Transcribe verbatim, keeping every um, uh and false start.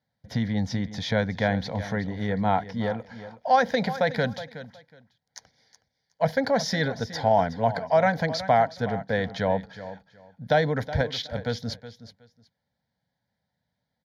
T V N Z to show the games on free-to-air. Mark, yeah, I think if they could, I think I said at the time, like, I don't think Sparks did a bad job. They would have pitched a business